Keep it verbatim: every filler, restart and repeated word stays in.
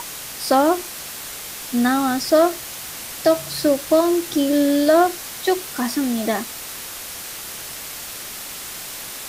So 나와서 떡수건 길러 쭉 갔습니다.